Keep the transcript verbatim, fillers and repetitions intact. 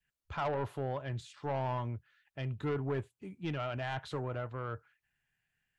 powerful and strong and good with, you know, an axe or whatever,